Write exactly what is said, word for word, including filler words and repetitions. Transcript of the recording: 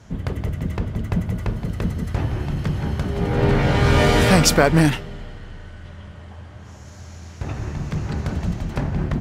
Thanks, Batman.